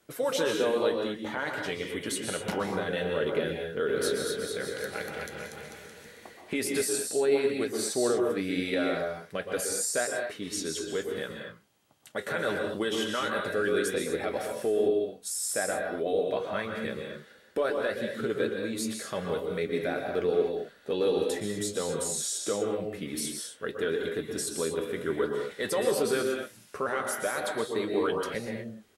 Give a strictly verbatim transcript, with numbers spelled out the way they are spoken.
Unfortunately, though, like the packaging, if we just kind of bring that in right again, there it is, yes, right there. He's displayed with sort of the, uh, like the set pieces with him. I kind of wish, not at the very least, that he would have a full setup wall behind him, but that he could have at least come with maybe that little, the little tombstone stone piece right there that you could display the figure with. It's almost as if perhaps that's what they were intending